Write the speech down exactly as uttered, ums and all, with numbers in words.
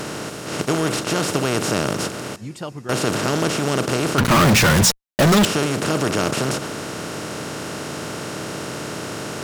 It works just the way it sounds. You tell Progressive how much you want to pay for car insurance, and they'll show you coverage options